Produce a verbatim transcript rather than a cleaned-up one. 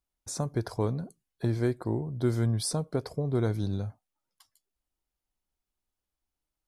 Saint Petrone, évêque au devenu saint patron de la ville.